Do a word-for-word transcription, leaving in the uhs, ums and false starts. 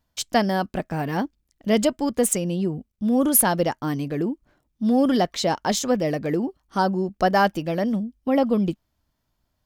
ಚ್ತನ ಪ್ರಕಾರ, ರಜಪೂತ ಸೇನೆಯು ಮೂರು ಸಾವಿರ ಆನೆಗಳು, ಮೂರು ಲಕ್ಷ ಅಶ್ವದಳಗಳು ಹಾಗೂ ಪದಾತಿಗಳನ್ನು ಒಳಗೊಂಡಿತ್ತು.